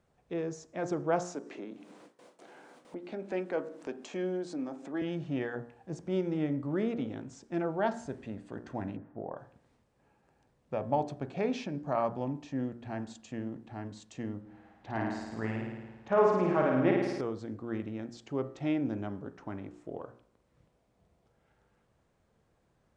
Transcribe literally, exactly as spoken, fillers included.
is as a recipe. We can think of the twos and the three here as being the ingredients in a recipe for twenty-four. The multiplication problem, two times two times two times three, tells me how to mix those ingredients to obtain the number twenty-four.